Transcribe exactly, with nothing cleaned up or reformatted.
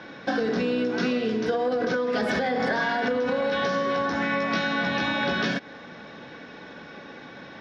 I bimbi intorno che aspettano